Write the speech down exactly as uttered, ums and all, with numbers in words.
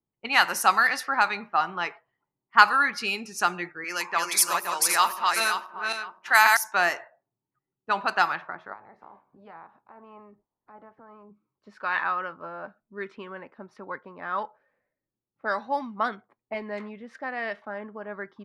And yeah, the summer is for having fun. Like, have a routine to some degree. Like, don't just go fully off the, the tracks, but don't put that much pressure on yourself. Yeah, I mean, I definitely just got out of a routine when it comes to working out for a whole month. And then you just gotta find whatever keeps